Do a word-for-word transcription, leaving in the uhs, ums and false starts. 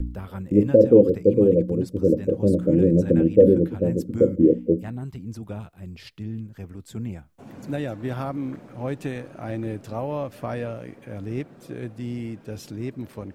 Daran erinnerte auch der ehemalige Bundespräsident Horst Köhler in seiner Rede für Karl-Heinz Böhm. Er nannte ihn sogar einen stillen Revolutionär. Naja, wir haben heute eine Trauerfeier erlebt, die das Leben von